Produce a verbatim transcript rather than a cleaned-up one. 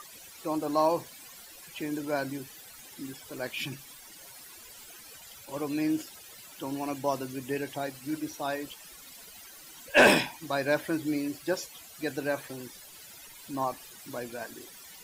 don't allow to change the value in this selection. Auto means don't want to bother with data type, you decide. By reference means just get the reference, not by value.